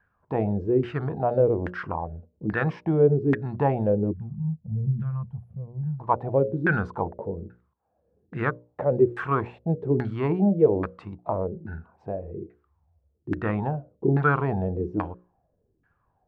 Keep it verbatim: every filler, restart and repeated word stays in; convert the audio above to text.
den sich miteinander rutschlagen. Und dann stören sie den Deinen auf, um dann zu fragen, was er wohl besonders gut kann. Er kann die Früchten tun jeden Jahrtid ernten, sagt er. Die Deiner gehen wir rein in die Saat.